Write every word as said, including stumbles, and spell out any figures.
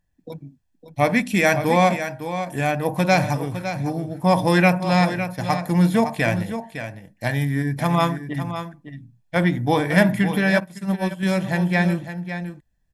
Tabii ki yani doğa yani o kadar ha- bu, bu kadar hoyratla hakkımız yok yani. Yani e, tamam e, tabii ki bu hem kültürel yapısını bozuyor hem yani